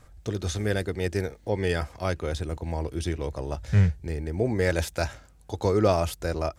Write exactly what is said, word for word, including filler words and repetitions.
Tuli tuossa mieleen, kun mietin omia aikoja silloin, kun mä oon ollut ysiluokalla, mm. niin, niin mun mielestä koko yläasteella